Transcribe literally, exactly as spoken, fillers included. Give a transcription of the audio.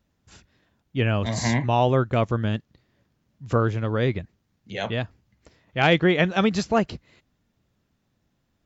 you know, mm-hmm. smaller government version of Reagan. Yep. Yeah. Yeah, I agree. And I mean, just like,